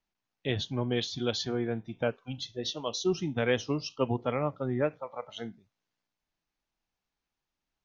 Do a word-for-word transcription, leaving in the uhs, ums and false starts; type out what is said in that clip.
És només si la seva identitat coincideix amb els seus interessos que votaran el candidat que els representi.